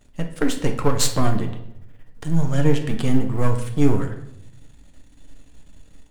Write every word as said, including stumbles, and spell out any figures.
At first they corresponded, then the letters began to grow fewer.